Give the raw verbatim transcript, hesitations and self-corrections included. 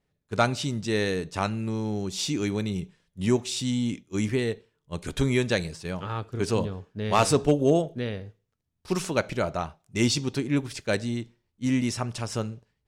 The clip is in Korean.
그 당시 이제 잔누 시의원이 뉴욕시 의회 어, 교통위원장이었어요. 아, 그래서 네. 와서 보고 네. 프루프가 필요하다. 네 시부터 일곱 시까지 일, 이, 삼 차선